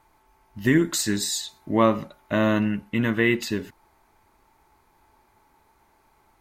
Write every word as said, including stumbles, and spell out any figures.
Zeuxis was an innovative